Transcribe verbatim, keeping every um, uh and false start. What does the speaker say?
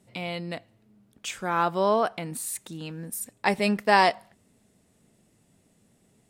in travel and schemes. I think that